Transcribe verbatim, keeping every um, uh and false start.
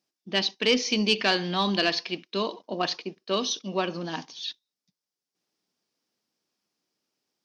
Després s'indica el nom de l'escriptor o escriptors guardonats.